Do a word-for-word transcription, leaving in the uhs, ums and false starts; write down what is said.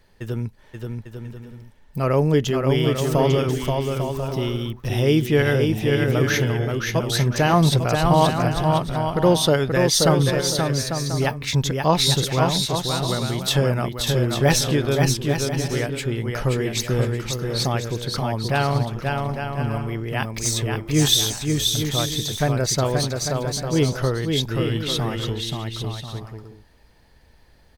Not only do we follow, follow the behaviour, behaviour emotional, emotional ups and downs of our partner, partner, but also but there's also some, there's some, some reaction to us as well. As well. When we turn up to rescue them, rescue them, we actually encourage the cycle to calm down, down, and when we react to abuse, abuse, and try to defend ourselves, we encourage the cycle.